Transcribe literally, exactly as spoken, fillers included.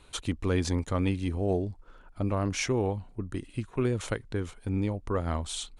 He plays in Carnegie Hall, and I'm sure would be equally effective in the Opera House.